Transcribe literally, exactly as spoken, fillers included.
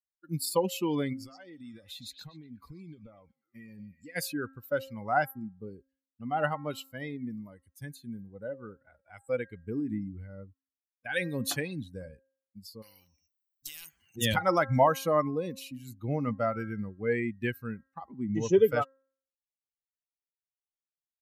certain social anxiety that she's coming clean about. And yes, you're a professional athlete, but no matter how much fame and like attention and whatever athletic ability you have, that ain't gonna change that. And so yeah, it's yeah. kind of like Marshawn Lynch. She's just going about it in a way different, probably more professional. Got-